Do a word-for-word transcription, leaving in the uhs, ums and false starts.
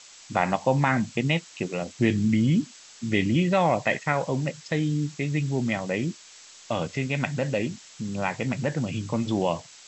và nó có mang một cái nét kiểu là huyền bí về lý do là tại sao ông lại xây cái dinh vua mèo đấy ở trên cái mảnh đất đấy, là cái mảnh đất mà hình con rùa.